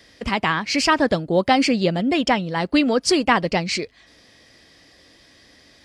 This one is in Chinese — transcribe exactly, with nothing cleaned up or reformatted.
台达是沙特等国干涉也门内战以来规模最大的战事。